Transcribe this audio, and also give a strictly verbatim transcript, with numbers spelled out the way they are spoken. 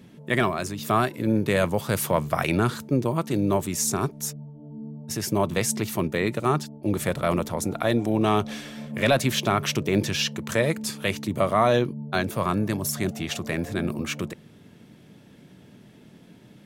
Ja genau, also ich war in der Woche vor Weihnachten dort in Novi Sad. Es ist nordwestlich von Belgrad, ungefähr dreihunderttausend Einwohner, relativ stark studentisch geprägt, recht liberal. Allen voran demonstrieren die Studentinnen und Studenten.